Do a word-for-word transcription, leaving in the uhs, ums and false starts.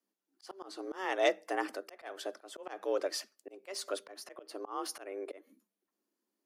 Samas on mäele ette nähtud tegevused ka suvekoudeks ning keskus peaks tegutsema aasta ringi.